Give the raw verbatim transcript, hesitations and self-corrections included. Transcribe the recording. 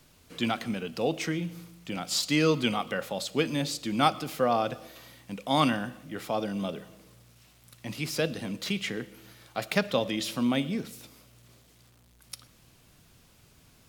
Do not commit adultery, do not steal, do not bear false witness, do not defraud, and honor your father and mother." And he said to him, "Teacher, I've kept all these from my youth."